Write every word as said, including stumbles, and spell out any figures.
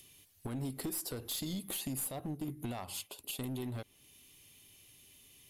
When he kissed her cheek she suddenly blushed, changing her